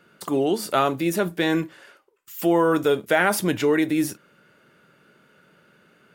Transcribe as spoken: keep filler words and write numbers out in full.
schools. Um, these have been, for the vast majority of these